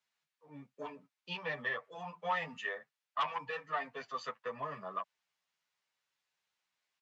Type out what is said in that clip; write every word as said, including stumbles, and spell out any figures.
un, un I M M, un O N G, am un deadline peste o săptămână la